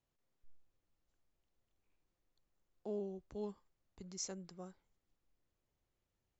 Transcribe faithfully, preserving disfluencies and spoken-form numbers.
оопо пятьдесят два